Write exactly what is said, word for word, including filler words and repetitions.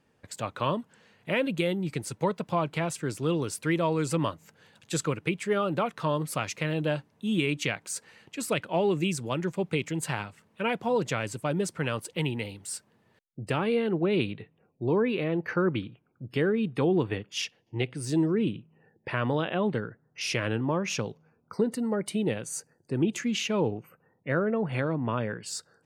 dot com. And again, you can support the podcast for as little as three dollars a month. Just go to patreon.com slash Canada EHX, just like all of these wonderful patrons have. And I apologize if I mispronounce any names. Diane Wade, Lori Ann Kirby, Gary Dolovich, Nick Zinri, Pamela Elder, Shannon Marshall, Clinton Martinez, Dimitri Shove, Aaron O'Hara Myers,